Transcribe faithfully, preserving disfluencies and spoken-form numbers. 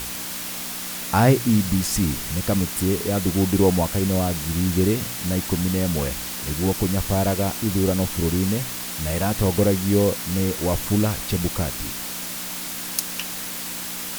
I E B C nĩ kamĩtĩ yathugundirwo mwaka-inĩ wa ngiri igĩrĩ na ikũmi na ĩmwe nĩguo kũnyabaraga ithurano bũrũri-inĩ na ĩratongoragio nĩ Wafula Chebukati.